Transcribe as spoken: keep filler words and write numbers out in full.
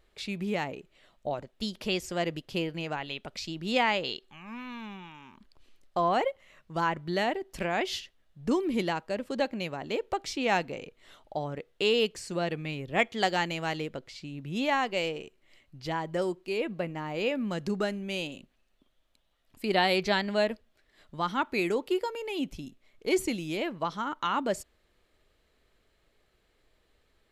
पक्षी भी आए और तीखे स्वर बिखेरने वाले पक्षी भी आए और वार्बलर, थ्रश, दुम हिलाकर फुदकने वाले पक्षी आ गए और एक स्वर में रट लगाने वाले पक्षी भी आ गए जादव के बनाए मधुबन में। फिर आए जानवर। वहां पेड़ों की कमी नहीं थी, इसलिए वहां आ बस